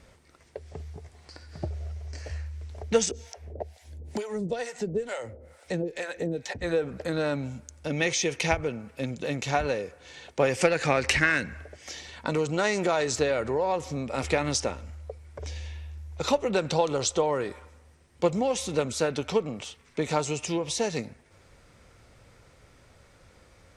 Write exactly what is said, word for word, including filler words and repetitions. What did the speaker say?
Dus we were invited to dinner in a, in a, in a, in a, a makeshift cabin in, in Calais by a fella called Khan. And there was nine guys there. They were all from Afghanistan. A couple of them told their story, but most of them said they couldn't because it was too upsetting.